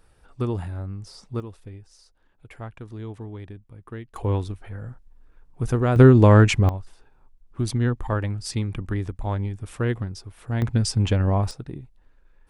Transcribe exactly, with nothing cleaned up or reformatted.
Little hands, little face, attractively overweighted by great coils of hair, with a rather large mouth, whose mere parting seemed to breathe upon you the fragrance of frankness and generosity,